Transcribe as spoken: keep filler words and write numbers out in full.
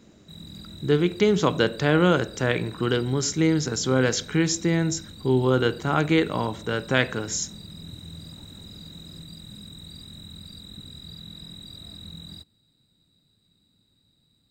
The victims of the terror attack included Muslims as well as Christians who were the target of the attackers.